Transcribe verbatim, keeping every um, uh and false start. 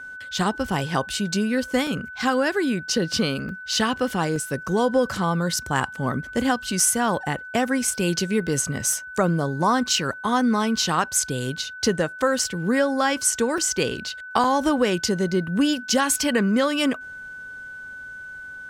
Shopify helps you do your thing, however you cha-ching. Shopify is the global commerce platform that helps you sell at every stage of your business. From the launch your online shop stage to the first real-life store stage, all the way to the did we just hit a million